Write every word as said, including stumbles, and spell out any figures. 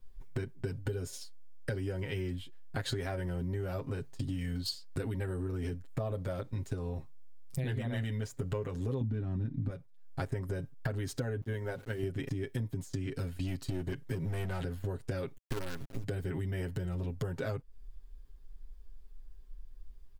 that, that bit us at a young age, actually having a new outlet to use that we never really had thought about until yeah, maybe gotta... maybe missed the boat a little bit on it. But I think that had we started doing that maybe at the, the infancy of YouTube, it, it may not have worked out to our benefit. We may have been a little burnt out.